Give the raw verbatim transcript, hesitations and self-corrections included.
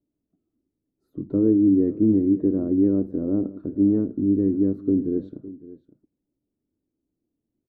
Zutabegileekin egitera ailegatzea da, jakina, nire egiazko interesa.